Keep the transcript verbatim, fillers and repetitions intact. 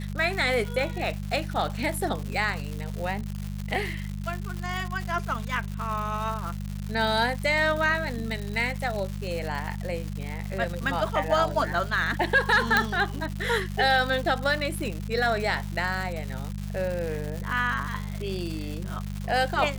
ไม่นะแต่เจ๊แขกไอ้ขอแค่สองอย่างเองนะอ้วนวันคนแรกวันก็สองอย่างพอเนอะเจ๊ว่ามันมันน่าจะโอเคละอะไรอย่างเงี้ยเออมันก็ cover หมดแล้วนะเออมัน cover ในสิ่งที่เราอยากได้อะเนาะเออได้ดีเออขอบ